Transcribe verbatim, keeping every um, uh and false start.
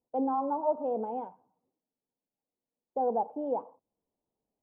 เป็นน้องน้องโอเคไหมอ่ะเจอแบบพี่อ่ะ